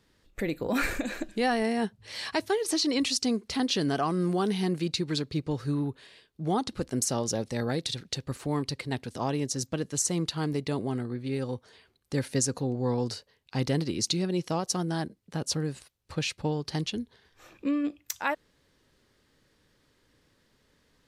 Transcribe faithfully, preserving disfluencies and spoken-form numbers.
pretty cool. yeah, yeah, yeah. I find it such an interesting tension that on one hand, VTubers are people who want to put themselves out there, right? To, to perform, to connect with audiences, but at the same time, they don't want to reveal their physical world identities. Do you have any thoughts on that, that sort of push-pull tension? Mm, I